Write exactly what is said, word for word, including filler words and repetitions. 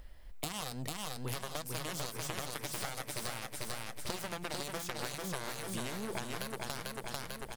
And we have a monthly newsletter, so don't forget to sign up for that. Please remember to leave us a rating or review on whatever platform